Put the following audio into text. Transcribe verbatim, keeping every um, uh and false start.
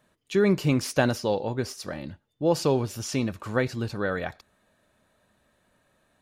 During King Stanislaw August's reign, Warsaw was the scene of great literary activity.